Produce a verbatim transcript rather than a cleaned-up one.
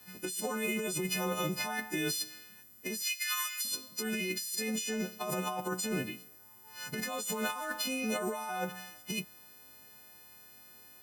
The story as we try to unpack this is the extension of an opportunity. Because when our king arrived, he